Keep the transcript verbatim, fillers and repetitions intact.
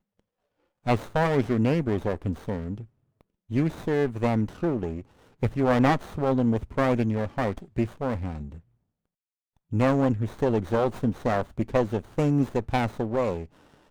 As far as your neighbors are concerned, you serve them truly if you are not swollen with pride in your heart beforehand. No one who still exalts himself because of things that pass away